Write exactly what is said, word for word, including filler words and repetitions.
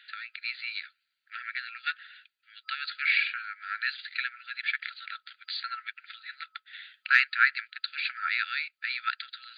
محتوى انجليزي او مهما كان اللغه مضطر تخش مع ناس بتتكلم اللغه دي بشكل طلق وتستنى لما يكونوا فاضيين لك. لا انت عادي ممكن تخش مع اي اي اي وقت وتفضل